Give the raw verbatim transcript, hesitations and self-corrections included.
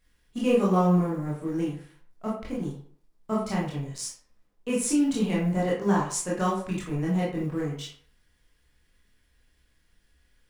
He gave a long murmur of relief, of pity, of tenderness. It seemed to him that at last the gulf between them had been bridged.